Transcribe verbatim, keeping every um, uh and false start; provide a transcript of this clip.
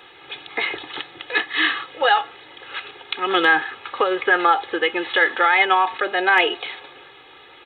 Well, I'm going to close them up so they can start drying off for the night.